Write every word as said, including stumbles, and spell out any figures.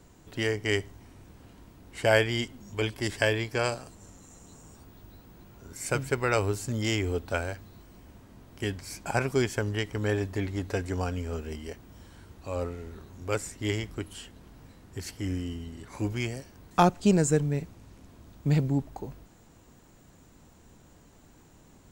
है कि शायरी, बल्कि शायरी का सबसे बड़ा हुस्न यही होता है कि हर कोई समझे कि मेरे दिल की तर्जुमानी हो रही है, और बस यही कुछ इसकी खूबी है। आपकी नज़र में महबूब को